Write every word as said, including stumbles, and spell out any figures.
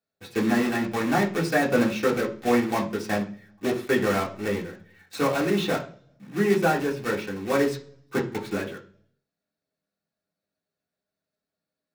to ninety-nine point nine percent, and I'm sure that zero point one percent we'll figure out later. So Alicia, Reader's Digest version, what is QuickBooks Ledger?